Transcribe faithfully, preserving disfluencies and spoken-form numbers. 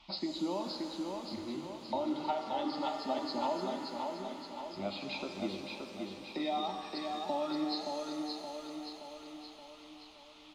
Ging's los, ging's los, mhm. Und halb eins nachts war ich zu Hause, zu Hause, zu Hause. Ja, schon stabil, schon stabil. Ja, ja, und, und, und